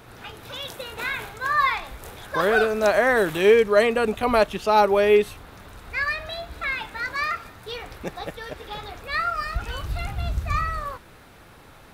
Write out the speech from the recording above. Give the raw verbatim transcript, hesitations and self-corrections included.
Spray it in the air, dude. Rain doesn't come at you sideways. No, let me try, Bubba. Here, let's do it together. No,